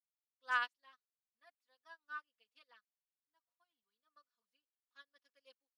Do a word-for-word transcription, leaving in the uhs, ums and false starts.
ꯀ꯭ꯂꯥꯁꯂꯥ ꯅꯠꯇ꯭ꯔꯒ ꯉꯥꯒꯤ ꯀꯩꯊꯦꯜꯂꯥ? ꯅꯈꯣꯏ ꯂꯣꯏꯅꯃꯛ ꯍꯧꯖꯤꯛ ꯐꯥꯟ ꯃꯊꯛꯇ ꯂꯦꯞꯄꯨ꯫